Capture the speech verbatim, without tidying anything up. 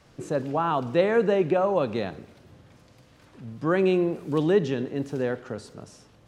and said, wow, there they go again, bringing religion into their Christmas.